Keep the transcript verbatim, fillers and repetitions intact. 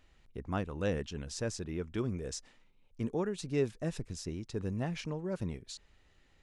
It might allege a necessity of doing this in order to give efficacy to the national revenues.